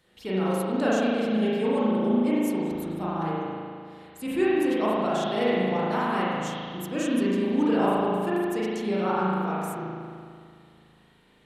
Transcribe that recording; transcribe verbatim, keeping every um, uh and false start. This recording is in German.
Tiere aus unterschiedlichen Regionen, um Inzucht zu vermeiden. Sie fühlten sich offenbar schnell in Ruanda heimisch. Inzwischen sind die Rudel auf rund fünfzig Tiere angewachsen.